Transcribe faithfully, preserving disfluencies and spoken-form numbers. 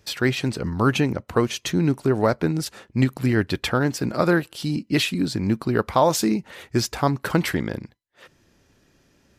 administration's emerging approach to nuclear weapons, nuclear deterrence, and other key issues in nuclear policy is Tom Countryman.